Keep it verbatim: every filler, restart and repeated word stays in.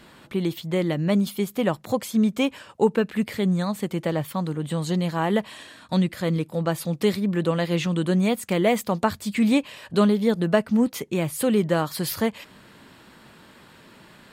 Les fidèles à manifester leur proximité au peuple ukrainien. C'était à la fin de l'audience générale. En Ukraine, les combats sont terribles dans la région de Donetsk, à l'est en particulier, dans les villes de Bakhmout et à Soledar. Ce serait